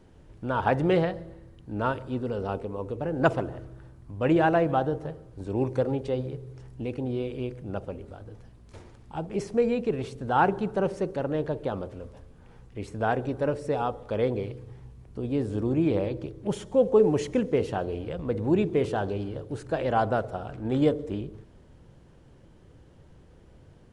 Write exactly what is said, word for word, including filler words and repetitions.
ना हज में है ना ईद उल अज़हा के मौके पर है, नफल है। बड़ी आला इबादत है, ज़रूर करनी चाहिए, लेकिन ये एक नफल इबादत है। अब इसमें ये कि रिश्तेदार की तरफ से करने का क्या मतलब है। रिश्तेदार की तरफ से आप करेंगे तो ये ज़रूरी है कि उसको कोई मुश्किल पेश आ गई है, मजबूरी पेश आ गई है, उसका इरादा था, नीयत थी,